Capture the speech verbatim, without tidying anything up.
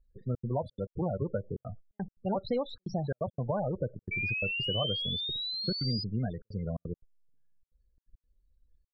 et nagu lapsele tuleb õpetada. Ja laps ei oska ise. See laps on vaja õpetada, kui seda teistega arvestamist. See on inimesed imelik asi, mida ma